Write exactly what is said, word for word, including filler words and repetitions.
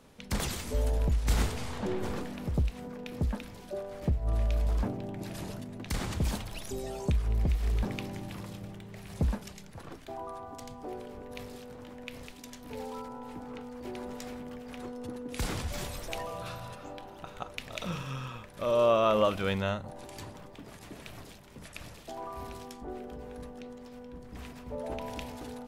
Oh, I love doing that.